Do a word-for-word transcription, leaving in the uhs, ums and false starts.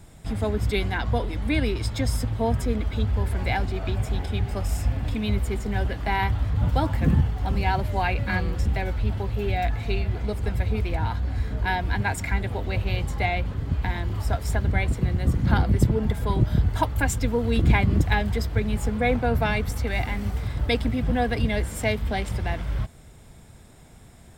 Looking forward to doing that, but really it's just supporting people from the L G B T Q plus community to know that they're welcome on the Isle of Wight, and there are people here who love them for who they are, um, and that's kind of what we're here today um, sort of celebrating, and as part of this wonderful pop festival weekend, um, just bringing some rainbow vibes to it and making people know that, you know, it's a safe place for them.